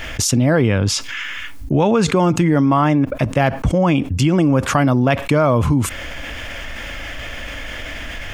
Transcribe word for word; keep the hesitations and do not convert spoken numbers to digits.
scenarios. What was going through your mind at that point, dealing with trying to let go of who